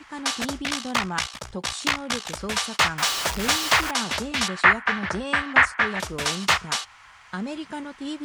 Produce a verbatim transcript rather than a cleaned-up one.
アメリカの ティービー ドラマ、特殊能力捜査官、ケイン・キラー・ケインで主役のジェーン・ガスト役を演じた。アメリカの ティービー